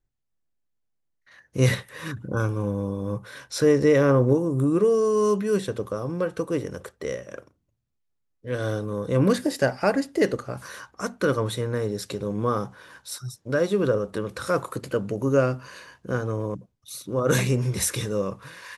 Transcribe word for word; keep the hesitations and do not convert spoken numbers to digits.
え、あのーそれで、あの、僕、グロ描写とかあんまり得意じゃなくて、あの、いや、もしかしたら アール 指定とかあったのかもしれないですけど、まあ、さ大丈夫だろうって高く食ってた僕が、あの、悪いんですけど、